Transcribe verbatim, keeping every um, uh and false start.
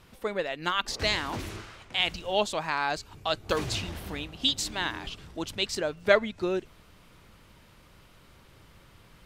frame rate that knocks down, and he also has a thirteen frame heat smash, which makes it a very good